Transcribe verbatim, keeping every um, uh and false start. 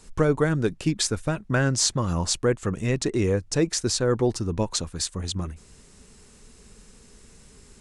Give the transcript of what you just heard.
program that keeps the fat man's smile spread from ear to ear takes the Cerebral to the box office for his money.